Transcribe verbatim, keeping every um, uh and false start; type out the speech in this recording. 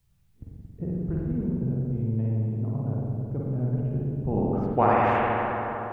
It precedes the scene named in honour of Governor Richard Bork's wife.